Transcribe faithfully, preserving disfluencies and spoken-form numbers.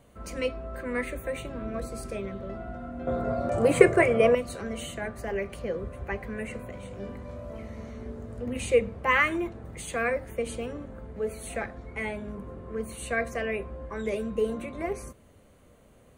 To make commercial fishing more sustainable, we should put limits on the sharks that are killed by commercial fishing. We should ban shark fishing with shark and with sharks that are on the endangered list.